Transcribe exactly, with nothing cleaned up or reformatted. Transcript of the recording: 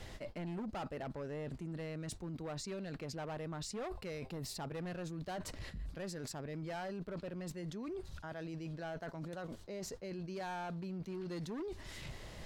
en lupa per a poder tindre més puntuació en el que és la baremació, que, que sabrem els resultats, res, els sabrem ja el proper mes de juny, ara li dic la data concreta, és el dia vint-i-u de juny,